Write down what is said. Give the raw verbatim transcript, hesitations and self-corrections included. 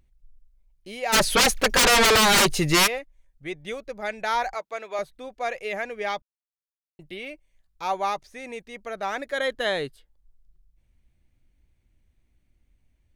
ई आश्वस्त करयवला अछि जे विद्युत भंडार अपन वस्तु पर एहन व्यापक गारंटी आ वापसी नीति प्रदान करैत अछि।